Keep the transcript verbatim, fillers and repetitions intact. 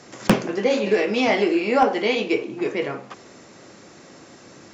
After that you look at me, I look at you. After that you get you get fed up.